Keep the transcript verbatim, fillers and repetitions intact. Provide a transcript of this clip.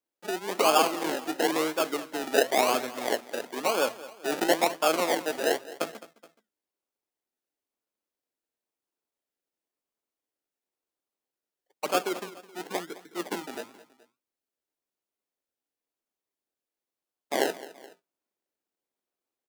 इसमें तो आवाज नहीं होती, कई लोगों का दिल टूट जाता है आवाज नहीं होती ना, इसलिए मत करना बोलते थे। पता तो